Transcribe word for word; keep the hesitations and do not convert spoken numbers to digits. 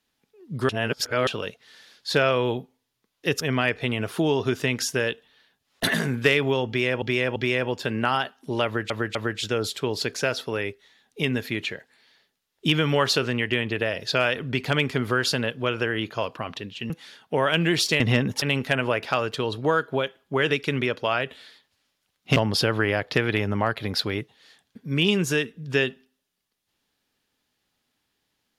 actually. So it's, in my opinion, a fool who thinks that they will be able, be able, be able to not leverage, leverage, leverage those tools successfully in the future, even more so than you're doing today. So I, becoming conversant at whether you call it prompt engineering or understanding kind of like how the tools work, what, where they can be applied, almost every activity in the marketing suite, means that, that